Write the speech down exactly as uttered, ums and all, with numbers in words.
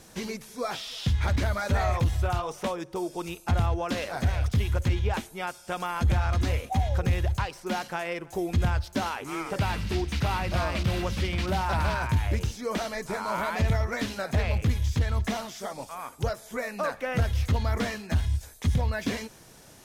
秘密は袴でそうそうそういうとこに現れ口数やつに頭上がらねえ金で愛すら買えるこんな時代ただ一つ買えないのは信頼ビッチをはめてもはめられんなでもビッチへの感謝も忘れんな巻き込まれんなそんな